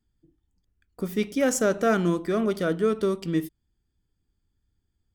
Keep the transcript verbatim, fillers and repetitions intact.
Kufikia saa tano kiwango cha joto kimefikia